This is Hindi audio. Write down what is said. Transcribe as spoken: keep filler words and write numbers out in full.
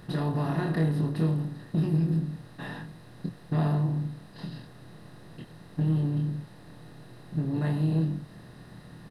जाओ बाहर कहीं सोचो। नहीं